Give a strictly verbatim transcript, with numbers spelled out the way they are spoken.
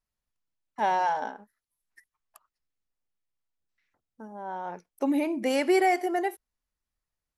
हाँ हाँ, तुम हिंट दे भी रहे थे, मैंने